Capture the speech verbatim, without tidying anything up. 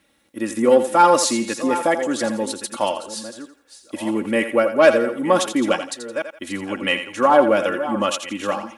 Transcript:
It is the old fallacy that the effect resembles its cause. If you would make wet weather, you must be wet. If you would make dry weather, you must be dry.